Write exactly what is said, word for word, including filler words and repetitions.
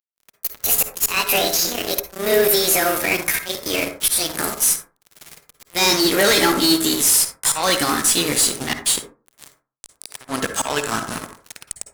just exaggerate here, you move these over and create your shingles. Then you really don't need these polygons here, so you can actually go into polygon mode.